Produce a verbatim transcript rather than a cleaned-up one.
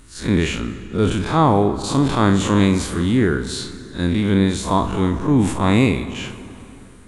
condition. The towel sometimes remains for years, and even is thought to improve by age.